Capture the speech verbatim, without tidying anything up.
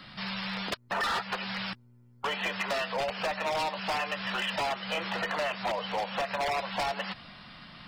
Receive command, all second alarm assignments respond into the command post. All second alarm assignments.